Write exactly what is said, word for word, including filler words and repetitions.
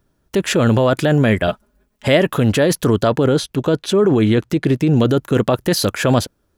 प्रत्यक्ष अणभवांतल्यान मेळटा, हेर खंयच्याय स्रोतापरस तुका चड वैयक्तीक रितीन मदत करपाक ते सक्षम आसात.